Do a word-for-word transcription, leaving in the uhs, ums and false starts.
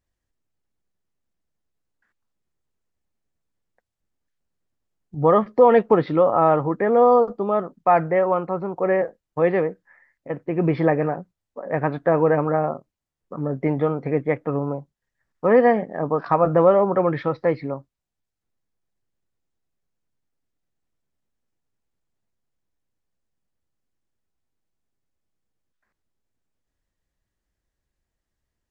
বরফ তো অনেক পড়েছিল, আর হোটেলও তোমার পার ডে ওয়ান থাউজেন্ড করে হয়ে যাবে, এর থেকে বেশি লাগে না। এক হাজার টাকা করে আমরা আমরা তিনজন থেকেছি একটা রুমে, হয়ে যায়। তারপর খাবার দাবারও মোটামুটি সস্তাই ছিল।